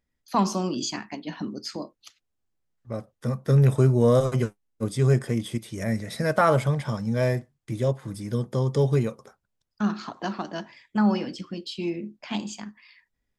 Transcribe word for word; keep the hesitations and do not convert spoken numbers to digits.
放松一下，感觉很不错。是吧？等等你回国有有机会可以去体验一下。现在大的商场应该比较普及，都都都会有的。啊，好的好的，那我有机会去看一下。